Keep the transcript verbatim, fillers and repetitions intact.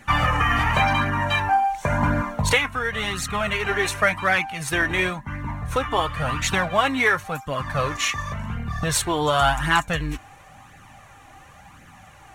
Stanford is going to introduce Frank Reich as their new football coach, their one-year football coach. This will uh, happen